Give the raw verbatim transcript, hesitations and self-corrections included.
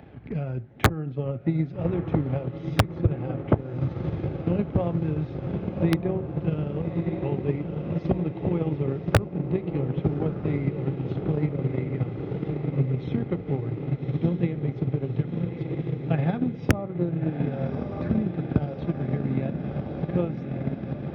uh, turns on it. These other two have six and a half turns. The only problem is they don't, uh, well, they, some of the coils are perpendicular to what they are displayed on the, uh, on the circuit board. I don't think it makes a bit of difference. I haven't soldered in the uh, tuning capacitor here yet because